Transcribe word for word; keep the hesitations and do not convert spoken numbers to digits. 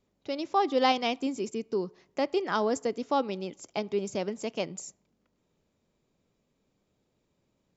twenty four July nineteen sixty two, thirteen hours thirty four minutes and twenty seven seconds.